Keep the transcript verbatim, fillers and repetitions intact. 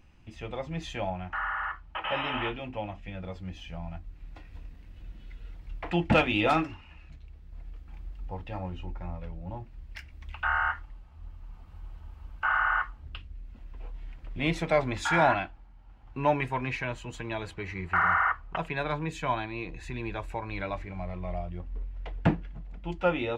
inizio trasmissione e l'invio di un tono a fine trasmissione. Tuttavia, portiamoli sul canale uno, l'inizio trasmissione non mi fornisce nessun segnale specifico, la fine trasmissione mi si limita a fornire la firma della radio. Tuttavia